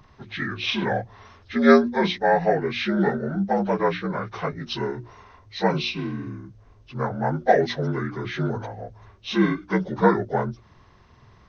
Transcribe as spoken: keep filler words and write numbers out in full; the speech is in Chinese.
解释啊。今天二十八号的新闻，我们帮大家先来看一则，算是怎么样蛮爆冲的一个新闻了哈，是跟股票有关。